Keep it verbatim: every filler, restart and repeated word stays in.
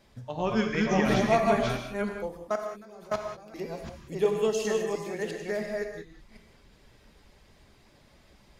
Abi ne diyor? Videomuza hoş geldiniz.